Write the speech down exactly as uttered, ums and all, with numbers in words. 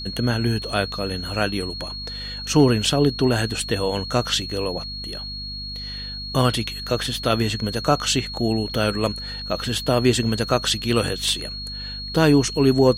tämä lyhytaikainen radiolupa. Suurin sallittu lähetysteho on kaksi kilowattia. Arctic kaksisataaviisikymmentäkaksi kuuluu taajuudella kaksisataaviisikymmentäkaksi kilohertsiä. Taajuus oli vuoteen